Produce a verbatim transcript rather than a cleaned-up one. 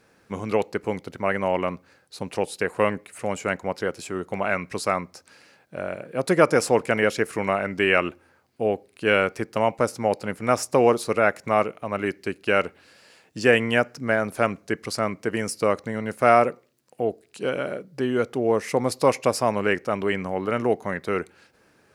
med hundraåttio punkter till marginalen som trots det sjönk från tjugoen komma tre till tjugo komma en procent. Jag tycker att det solkar ner siffrorna en del, och tittar man på estimaten inför nästa år så räknar analytiker gänget med en femtio procent i vinstökning ungefär, och det är ju ett år som med största sannolikhet ändå innehåller en lågkonjunktur.